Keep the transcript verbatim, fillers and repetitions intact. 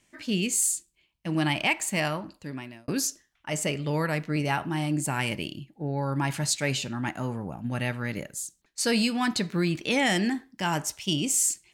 peace. And when I exhale through my nose, I say, Lord, I breathe out my anxiety or my frustration or my overwhelm, whatever it is. So you want to breathe in God's peace